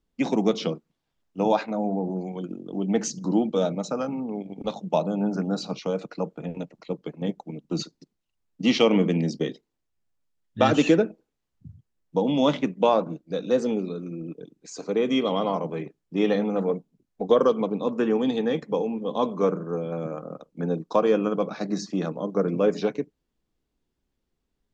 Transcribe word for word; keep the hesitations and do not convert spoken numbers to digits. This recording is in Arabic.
دي خروجات شرم، اللي هو احنا والميكس جروب مثلا، وناخد بعضنا ننزل نسهر شويه في كلاب هنا في كلاب هناك ونتبسط. دي شرم بالنسبه لي. بعد ماشي. كده بقوم واخد بعضي، لا- لازم ال- ال- السفريه دي يبقى معانا عربيه. ليه؟ لان انا ب- مجرد ما بنقضي اليومين هناك بقوم مأجر آه، من القريه اللي انا ببقى حاجز فيها، مأجر اللايف جاكيت